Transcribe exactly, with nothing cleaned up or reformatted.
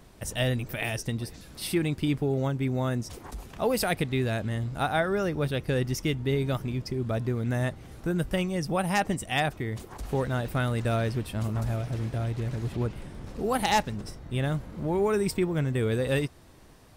That's editing fast and just shooting people one v ones. I wish I could do that, man. I, I really wish I could just get big on YouTube by doing that. But then the thing is, what happens after Fortnite finally dies, which I don't know how it hasn't died yet. I wish it would. What happens, you know? What, what are these people going to do? Are they... Are they